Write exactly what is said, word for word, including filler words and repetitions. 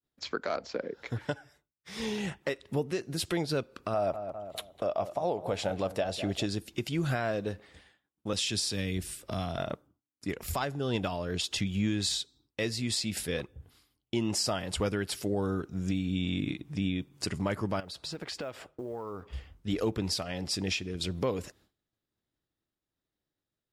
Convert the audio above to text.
for God's sake. it, well, th- this brings up uh, a, a follow-up question I'd love to ask you, which is if, if you had, let's just say, uh, you know, five million dollars to use as you see fit in science, whether it's for the the sort of microbiome specific stuff or the open science initiatives or both,